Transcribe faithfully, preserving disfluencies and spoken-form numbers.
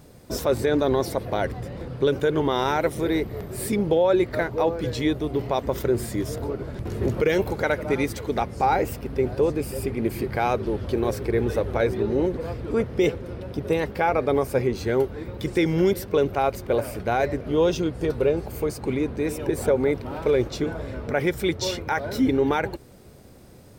Fazendo a nossa parte, plantando uma árvore simbólica ao pedido do Papa Francisco. O branco característico da paz, que tem todo esse significado que nós queremos a paz do mundo, e o ipê, que tem a cara da nossa região, que tem muitos plantados pela cidade, e hoje o ipê branco foi escolhido especialmente para o plantio, para refletir aqui no marco